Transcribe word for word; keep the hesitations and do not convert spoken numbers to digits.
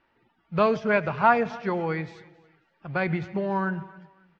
Those who have the highest joys, a baby's born,